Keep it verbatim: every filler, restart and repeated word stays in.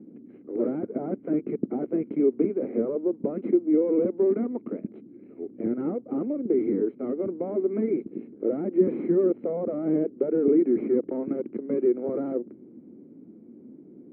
Well, I, I think it, I think you'll be the hell of a bunch of your liberal Democrats. And I'll, I'm going to be here. It's not going to bother me. But I just sure thought I had better leadership on that committee than what I've